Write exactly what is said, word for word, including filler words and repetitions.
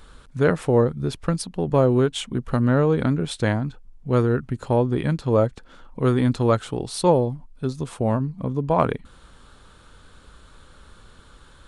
Therefore, this principle by which we primarily understand, whether it be called the intellect or the intellectual soul, is the form of the body.